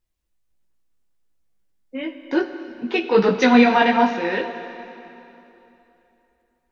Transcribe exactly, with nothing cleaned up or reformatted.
え、ど、結構どっちも読まれます？